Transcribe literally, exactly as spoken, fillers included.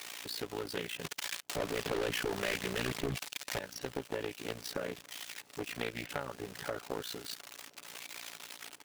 civilization, of intellectual magnanimity and sympathetic insight, which may be found in cart horses.